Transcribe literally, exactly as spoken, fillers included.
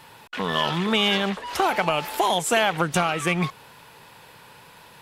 Oh man, talk about false advertising.